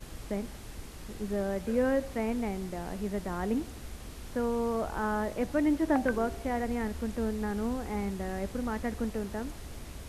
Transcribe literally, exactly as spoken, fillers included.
friend. He's a dear friend and uh, he's a darling. So ఎప్పటి నుంచో తనతో work చేయాలని అనుకుంటూ ఉన్నాను అండ్ ఎప్పుడు మాట్లాడుకుంటూ ఉంటాం.